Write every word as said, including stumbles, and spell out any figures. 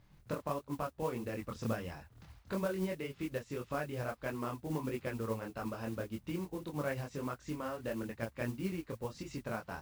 terpaut empat poin dari Persebaya. Kembalinya David da Silva diharapkan mampu memberikan dorongan tambahan bagi tim untuk meraih hasil maksimal dan mendekatkan diri ke posisi teratas.